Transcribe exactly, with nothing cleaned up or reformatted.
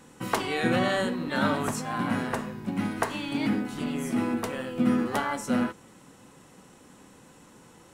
Here in no time, in peace you can rise up.